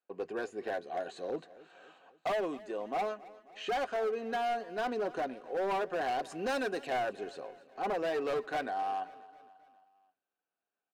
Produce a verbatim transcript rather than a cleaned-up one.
but the rest of the calves are sold. Oh, Dilma, Shachar Nami Lokani, or perhaps none of the calves are sold. Amalei Lokana.